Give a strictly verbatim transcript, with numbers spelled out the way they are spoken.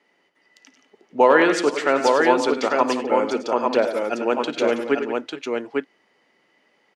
Warriors were transformed into hummingbirds upon death and went to join with went to join with